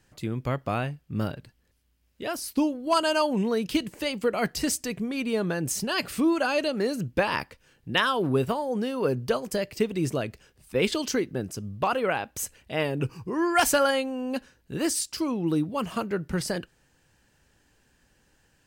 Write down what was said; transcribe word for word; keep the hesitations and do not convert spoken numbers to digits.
to in part by Mud. Yes, the one and only kid favorite artistic medium and snack food item is back, now with all new adult activities like facial treatments, body wraps, and wrestling. This truly one hundred percent